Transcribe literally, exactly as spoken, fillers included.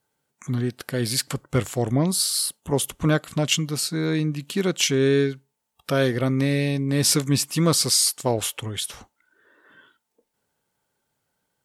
нали, така изискват перформанс, просто по някакъв начин да се индикира, че тая игра не е, не е съвместима с това устройство.